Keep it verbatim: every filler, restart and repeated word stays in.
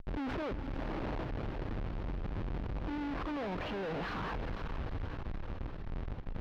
รู้สึกก็โอเคค่ะ